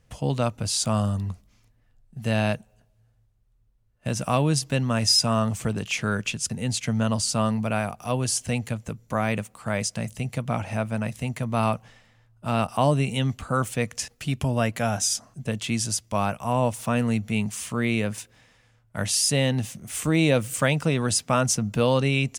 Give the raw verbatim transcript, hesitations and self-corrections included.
pulled up a song that has always been my song for the church. It's an instrumental song, but I always think of the bride of Christ. I think about heaven. I think about uh, all the imperfect people like us that Jesus bought, all finally being free of our sin, free of, frankly, responsibility